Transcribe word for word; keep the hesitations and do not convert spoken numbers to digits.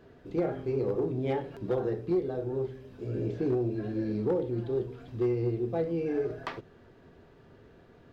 Tiaje, Oruña, Voz de Piélagos, en fin, y Bollo y todo esto, del Valle.